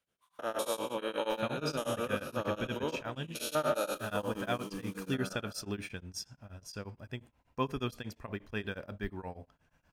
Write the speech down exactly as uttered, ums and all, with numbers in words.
That wasn't like a, like a bit of a challenge uh, without a clear set of solutions. Uh, so I think both of those things probably played a, a big role.